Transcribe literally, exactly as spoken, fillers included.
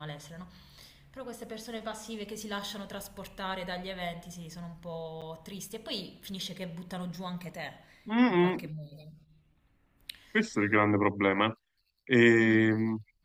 malessere, no? Però queste persone passive che si lasciano trasportare dagli eventi, sì, sono un po' tristi. E poi finisce che buttano giù anche te, in Mm, qualche modo. Questo è il grande problema. Mm. E,